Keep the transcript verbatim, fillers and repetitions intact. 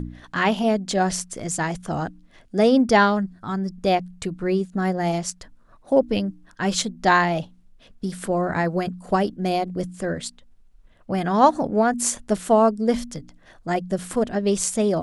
I had just, as I thought, lain down on the deck to breathe my last, hoping I should die before I went quite mad with thirst, when all at once the fog lifted like the foot of a sail,